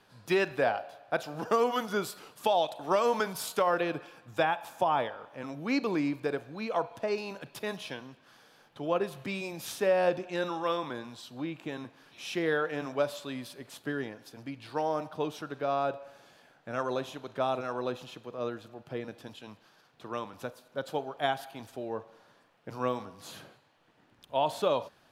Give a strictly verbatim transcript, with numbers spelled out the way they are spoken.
did that. That's Romans' fault. Romans started that fire. And we believe that if we are paying attention to what is being said in Romans, we can share in Wesley's experience and be drawn closer to God and our relationship with God and our relationship with others if we're paying attention to Romans. That's, that's what we're asking for in Romans. Also,